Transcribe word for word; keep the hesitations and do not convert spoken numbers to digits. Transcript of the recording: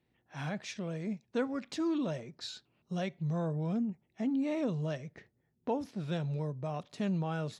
Actually, there were two lakes, Lake Merwin and Yale Lake. Both of them were about ten miles